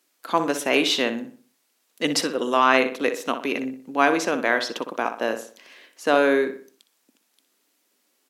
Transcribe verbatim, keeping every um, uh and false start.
conversation into the light. Let's not be in, why are we so embarrassed to talk about this? So